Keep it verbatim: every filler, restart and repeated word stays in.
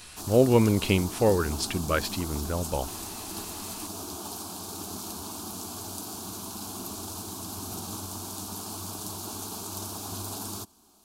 An old woman came forward and stood by Stephen's elbow.